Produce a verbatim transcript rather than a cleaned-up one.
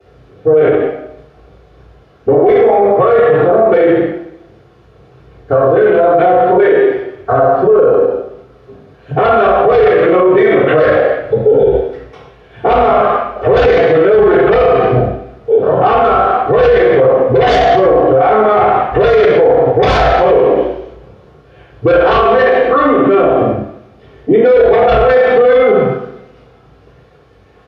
Pray. But we won't pray for some meeting, because there's not our clique, our club. I'm not praying for no Democrat. I'm not praying for no Republican. I'm not praying for black folks. I'm not praying for white folks. But I went through something. You know what I went through?